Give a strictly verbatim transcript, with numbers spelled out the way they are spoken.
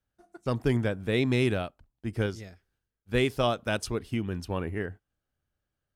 something that they made up because yeah. they thought that's what humans want to hear.